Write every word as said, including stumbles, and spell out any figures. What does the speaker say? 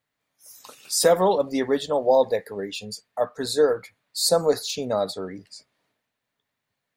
Several of the original wall decorations are preserved, some with chinoiseries.